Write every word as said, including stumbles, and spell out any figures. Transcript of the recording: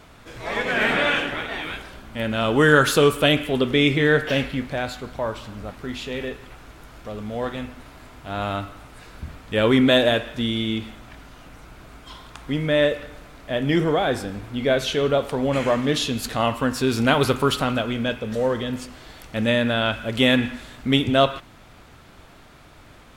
Amen. And uh, we are so thankful to be here. Thank you, Pastor Parsons. I appreciate it. Brother Morgan. Uh, yeah, we met at the, we met at New Horizon. You guys showed up for one of our missions conferences, and that was the first time that we met the Morgans. And then, uh, again, meeting up